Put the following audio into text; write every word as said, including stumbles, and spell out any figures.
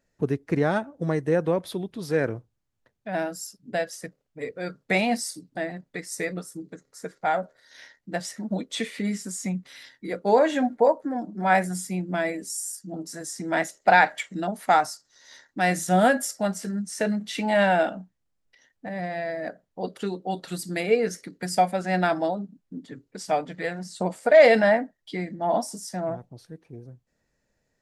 poder criar uma ideia do absoluto zero. É, deve ser, eu eu penso, né, percebo assim, pelo que você fala, deve ser muito difícil, assim. E hoje um pouco mais assim, mais, vamos dizer assim, mais prático, não fácil. Mas antes, quando você não, você não tinha é, outro, outros meios que o pessoal fazia na mão, de- o pessoal devia sofrer, né? Porque, nossa Ah, Senhora, com certeza.